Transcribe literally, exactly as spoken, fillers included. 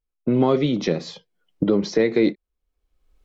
moviĝas dum sekaj